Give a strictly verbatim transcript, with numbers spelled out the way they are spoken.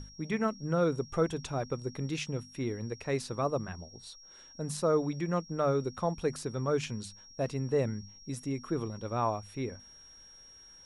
We do not know the prototype of the condition of fear in the case of other mammals, and so we do not know the complex of emotions that in them is the equivalent of our fear.